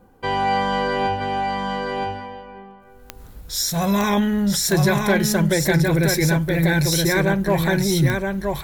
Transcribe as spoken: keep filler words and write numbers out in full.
Salam sejahtera disampaikan kepada segenap pendengar siaran rohani.